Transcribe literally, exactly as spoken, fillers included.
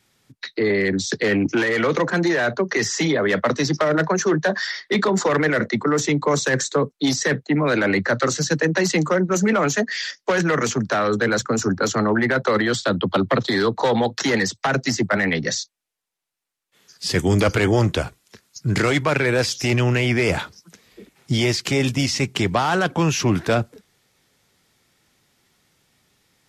El, el, el otro candidato que sí había participado en la consulta y conforme el artículo cinco, sexto y séptimo de la ley catorce setenta y cinco del dos mil once, pues los resultados de las consultas son obligatorios tanto para el partido como quienes participan en ellas. Segunda pregunta. Roy Barreras tiene una idea y es que él dice que va a la consulta